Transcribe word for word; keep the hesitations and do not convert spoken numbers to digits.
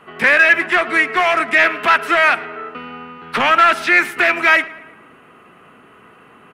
テレビ局イコール原発、このシステムが